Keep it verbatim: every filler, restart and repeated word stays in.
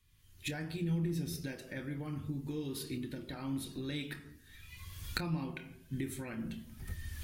Jackie notices that everyone who goes into the town's lake come out different.